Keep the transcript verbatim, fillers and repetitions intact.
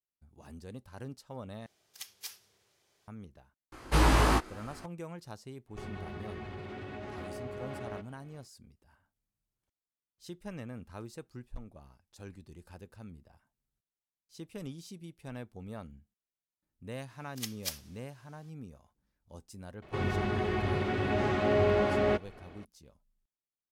완전히 다른 차원의 합니다. 그러나 성경을 자세히 보신다면 다윗은 그런 사람은 아니었습니다. 시편에는 다윗의 불평과 절규들이 가득합니다. 시편 이십이 편에 보면 내 하나님이여 내 하나님이여 어찌 나를 버리셨나이까 고백하고 있지요.